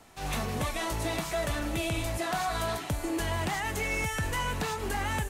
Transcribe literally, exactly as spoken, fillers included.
하나가 될 거랍니다. 말하지 않아도 난